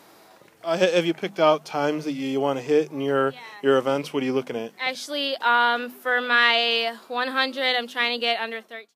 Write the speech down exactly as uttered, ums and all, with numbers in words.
Uh, have you picked out times that you, you want to hit in your, yeah. your events? What are you looking at? Actually, um, for my one hundred, I'm trying to get under thirteen.